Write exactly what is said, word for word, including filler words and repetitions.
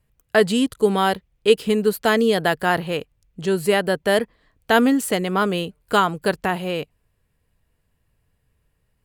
اجیت کمار ایک ہندوستانی اداکار ہے جو زیادہ تر تامل سینما میں کام کرتا ہے۔